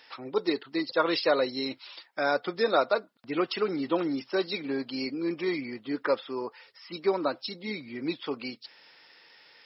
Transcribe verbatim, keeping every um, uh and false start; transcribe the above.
당부대 투된 작리샤라이 투된라 다 디로치로 니동 니서직 르기 응주 유두 값수 시경다 지디 유미 속이